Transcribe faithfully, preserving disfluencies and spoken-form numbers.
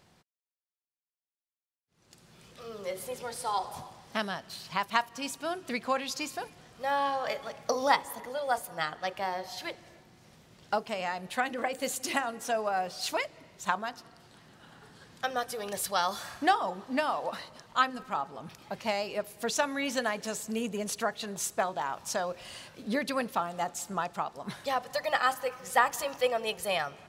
Mm, this needs more salt. How much? Half, half a teaspoon? Three quarters teaspoon? No, it, like less, like a little less than that, like a schwit. Okay, I'm trying to write this down, so uh, schwit is how much? I'm not doing this well. No, no, I'm the problem, okay? If for some reason, I just need the instructions spelled out, so you're doing fine, that's my problem. Yeah, but they're gonna ask the exact same thing on the exam.